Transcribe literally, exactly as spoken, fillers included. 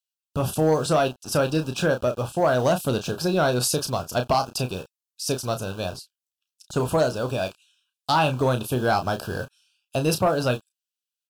before, so I so I did the trip, but before I left for the trip, because you know it was six months. I bought the ticket six months in advance. So before that, I was like, okay, like I am going to figure out my career, and this part is like